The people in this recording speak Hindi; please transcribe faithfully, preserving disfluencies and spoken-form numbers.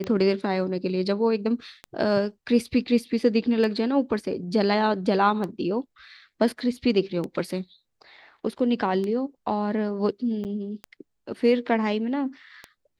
थोड़ी देर फ्राई होने के लिए। जब वो एकदम क्रिस्पी क्रिस्पी से दिखने लग जाए ना, ऊपर से जला जला मत दियो, बस क्रिस्पी दिख रही हो ऊपर से, उसको निकाल लियो। और वो हम्म, फिर कढ़ाई में ना